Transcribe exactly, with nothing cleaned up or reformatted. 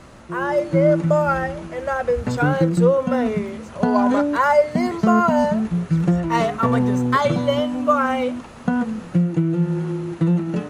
Island boy, and I've been trying to make. Oh, I'm an island boy. Hey, I'm a just island boy.